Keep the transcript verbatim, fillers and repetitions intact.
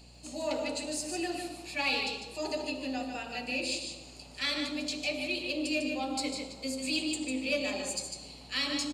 war which was full of pride for the people of Bangladesh and which every Indian wanted this dream to be realized. And